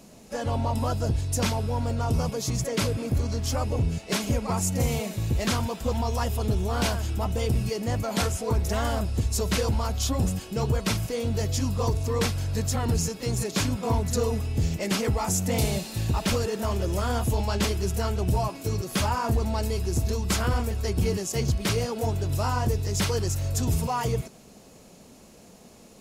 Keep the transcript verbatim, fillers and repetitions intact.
That on my mother, tell my woman I love her, she stayed with me through the trouble, and here I stand, and I'ma put my life on the line. My baby, you never hurt for a dime, so feel my truth. Know everything that you go through determines the things that you gon' do, and here I stand. I put it on the line for my niggas down to walk through the fire. With my niggas do time, if they get us H B L won't divide, if they split us too fly. If